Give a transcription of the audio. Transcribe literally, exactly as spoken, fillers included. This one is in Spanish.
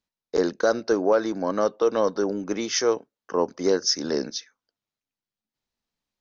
el canto igual y monótono de un grillo rompía el silencio.